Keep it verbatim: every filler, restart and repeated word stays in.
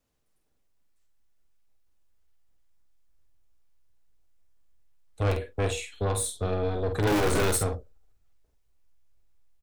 طيب ماشي خلاص، آه، لو كده ننزلها سوا.